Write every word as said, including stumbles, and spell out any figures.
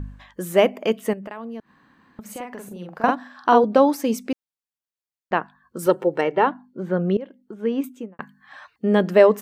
Z е централният на всяка снимка, а отдолу се изписва за победа, за мир, за истина. На две от